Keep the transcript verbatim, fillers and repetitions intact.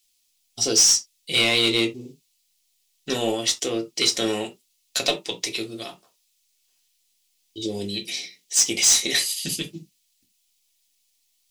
そうです。エーアイエルエル の人って人の片っぽって曲が非常に好きですね。